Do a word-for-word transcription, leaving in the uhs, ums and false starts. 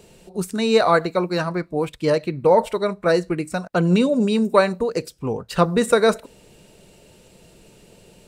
उसने ये आर्टिकल को यहाँ पे पोस्ट किया है कि docs token price prediction, a new meme coin to explore. छब्बीस अगस्त